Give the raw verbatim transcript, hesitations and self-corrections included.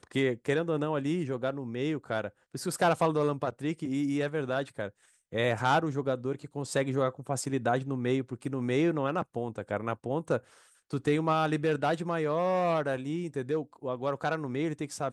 Porque, querendo ou não, ali, jogar no meio, cara... Por isso que os caras falam do Alan Patrick, e, e é verdade, cara. É raro o jogador que consegue jogar com facilidade no meio, porque no meio não é na ponta, cara. Na ponta, tu tem uma liberdade maior ali, entendeu? Agora, o cara no meio, ele tem que saber